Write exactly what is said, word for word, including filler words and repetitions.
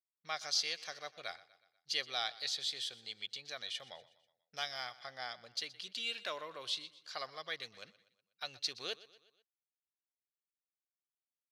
माखासे थाग्राफोरा जेब्ला एसोसिएशननि मिटिं जानाय समाव नाङा फाङा मोनसे गिदिर दावराव दावसि खालामला बायदोंमोन, आं जोबोद